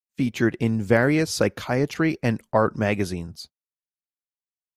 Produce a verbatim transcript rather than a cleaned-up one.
featured in various psychiatry and art magazines.